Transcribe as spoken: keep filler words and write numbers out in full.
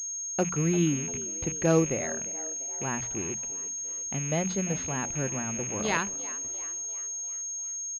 agreed to go there last week and mentioned the slap heard around the world. Yeah.